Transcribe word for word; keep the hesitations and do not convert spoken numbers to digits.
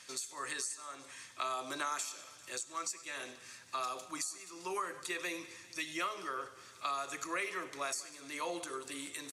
for his son uh, Manasseh, as once again uh, we see the Lord giving the younger uh, the greater blessing and the older the